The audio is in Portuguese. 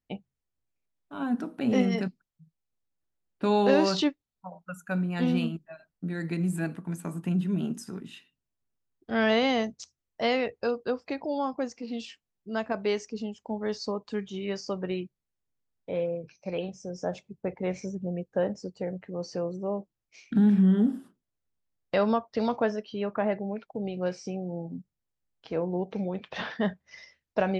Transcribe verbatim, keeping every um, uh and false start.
Ah, eu tô bem, É, tô, eu tô estive. voltas com a minha Hum, agenda, me organizando para começar os atendimentos hoje. é, é, eu, eu fiquei com uma coisa que a gente na cabeça que a gente conversou outro dia sobre é, crenças, acho que foi crenças limitantes, o termo que você usou. Uhum. É uma, tem uma coisa que eu carrego muito comigo, assim, que eu luto muito pra, pra me